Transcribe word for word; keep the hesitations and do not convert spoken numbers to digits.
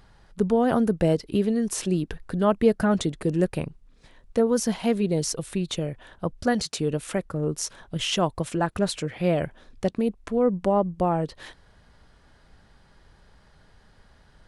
The boy on the bed, even in sleep, could not be accounted good-looking. There was a heaviness of feature, a plentitude of freckles, a shock of lackluster hair, that made poor Bob Bard